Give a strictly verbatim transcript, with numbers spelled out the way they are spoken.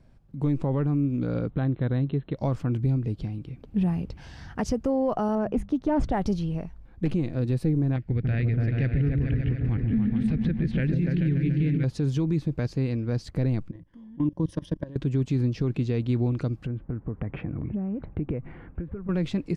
Going forward हम plan uh, कर रहे हैं कि इसके और फंड्स भी हम लेके आएंगे। Right right. अच्छा, तो uh, इसकी क्या स्ट्रैटेजी है? देखिए, जैसे कि मैंने आपको बताया कि कैपिटल प्रोटेक्टेड फंड, सबसे पहले स्ट्रैटेजी इसकी होगी कि इन्वेस्टर्स जो भी इसमें पैसे इन्वेस्ट करें अपने, उनको सबसे पहले तो जो चीज़ इंश्योर की जाएगी वो उनका प्रिंसिपल प्रोटेक्शन होगी। राइट, ठीक है। Principal protection